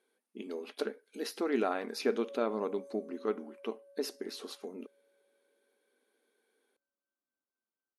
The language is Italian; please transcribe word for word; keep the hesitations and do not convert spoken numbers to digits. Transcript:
Inoltre, le storyline si adattavano ad un pubblico adulto e spesso a sfondo.